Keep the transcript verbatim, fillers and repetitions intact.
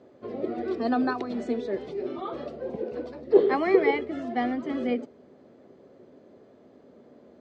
And I'm not wearing the same shirt. I'm wearing red because it's Valentine's Day.